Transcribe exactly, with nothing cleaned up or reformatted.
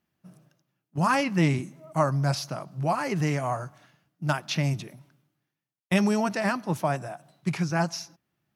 why they are messed up, why they are not changing. And we want to amplify that because that's